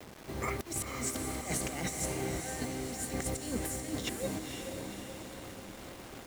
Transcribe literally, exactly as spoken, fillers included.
sixteenth century.